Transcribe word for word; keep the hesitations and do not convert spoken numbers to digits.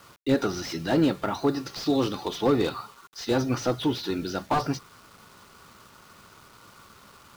Это заседание проходит в сложных условиях, связанных с отсутствием безопасности